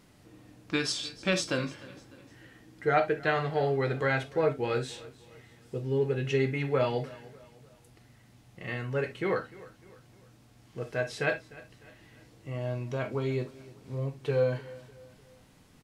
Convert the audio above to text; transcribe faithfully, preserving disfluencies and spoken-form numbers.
this piston, drop it down the hole where the brass plug was with a little bit of J B weld, and let it cure. Let that set, and that way it won't uh,